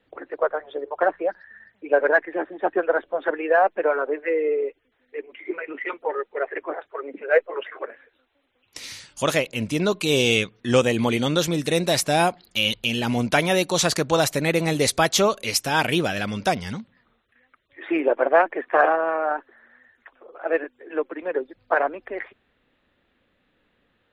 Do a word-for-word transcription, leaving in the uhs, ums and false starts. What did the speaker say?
cuarenta y cuatro años de democracia, y la verdad que es la sensación de responsabilidad, pero a la vez de, de muchísima ilusión por, por hacer cosas por mi ciudad y por los gijoneses. Jorge, entiendo que lo del Molinón dos mil treinta está en, en la montaña de cosas que puedas tener en el despacho, está arriba de la montaña, ¿no? Sí, la verdad que está... A ver, lo primero, para mí que